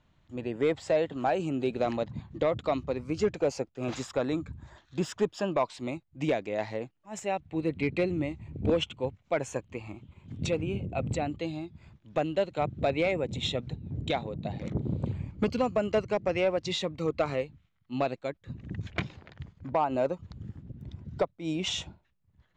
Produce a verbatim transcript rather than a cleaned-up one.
मेरी website my Hindi grammar dot com पर visit कर सकते हैं, जिसका लिंक डिस्क्रिप्शन बॉक्स में दिया गया है। वहाँ से आप पूरे डिटेल में पोस्ट को पढ़ सकते हैं। चलिए अब जानते हैं बंदर का पर्यायवाची शब्द क्या होता है। मित्रों, बंदर का पर्यायवाची शब्द होता है मरकट, बानर, कपीश,